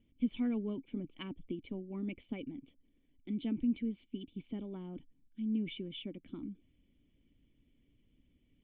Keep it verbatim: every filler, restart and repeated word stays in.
His heart awoke from its apathy to a warm excitement, and jumping to his feet, he said aloud, "I knew she was sure to come."